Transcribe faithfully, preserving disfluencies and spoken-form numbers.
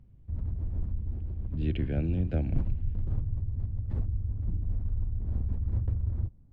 Деревянные дома.